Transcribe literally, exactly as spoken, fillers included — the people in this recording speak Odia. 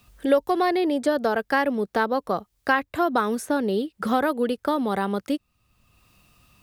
ଲୋକମାନେ ନିଜ ଦରକାର ମୁତାବକ କାଠ ବାଉଁଶ ନେଇ ଘରଗୁଡ଼ିକ ମରାମତି